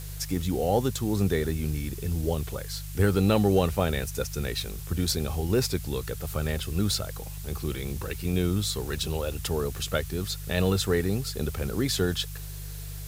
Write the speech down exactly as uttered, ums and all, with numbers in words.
This gives you all the tools and data you need in one place. They're the number one finance destination, producing a holistic look at the financial news cycle, including breaking news, original editorial perspectives, analyst ratings, independent research,